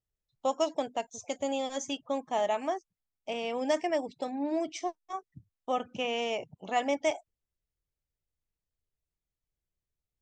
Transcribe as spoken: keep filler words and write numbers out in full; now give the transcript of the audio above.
pocos contactos que he tenido así con Kdramas. Eh, una que me gustó mucho porque realmente